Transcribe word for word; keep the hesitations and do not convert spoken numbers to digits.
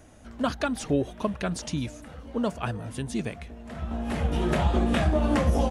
Nach ganz hoch kommt ganz tief und auf einmal sind sie weg.